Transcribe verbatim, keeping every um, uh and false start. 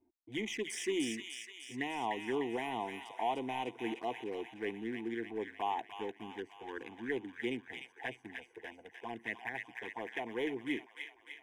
You should see now your rounds automatically upload to a new leaderboard bot built in Discord, and we are the guinea pigs testing this for them, and it's gone fantastic so far. It's gotten a rave review.